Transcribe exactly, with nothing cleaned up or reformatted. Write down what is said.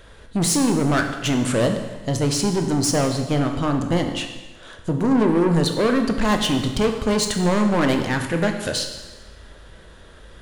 "You see," remarked Jimfred, as they seated themselves again upon the bench, "the Boolooroo has ordered the patching to take place tomorrow morning after breakfast."